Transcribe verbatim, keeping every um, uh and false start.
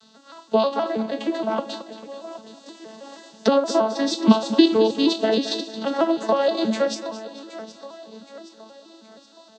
Those artists must be movie-based and have a quiet interest.